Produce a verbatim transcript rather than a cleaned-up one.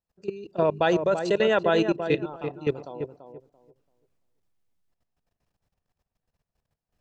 कि by bus चले या बाई ट्रेन, ये बताओ।